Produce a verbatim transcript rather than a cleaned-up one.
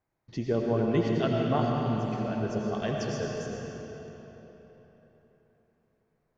Die Politiker wollen nicht an die Macht, um sich für eine Sache einzusetzen.